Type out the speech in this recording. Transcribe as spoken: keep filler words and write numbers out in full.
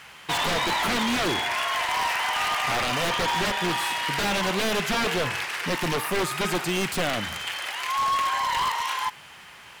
It's called the Camille. Out on Epic Records, down in Atlanta, Georgia, making their first visit to E-Town.